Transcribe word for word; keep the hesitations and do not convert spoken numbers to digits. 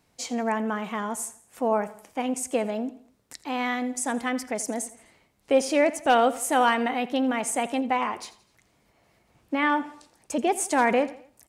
around my house for Thanksgiving and sometimes Christmas. This year it's both, so I'm making my second batch. Now, to get started,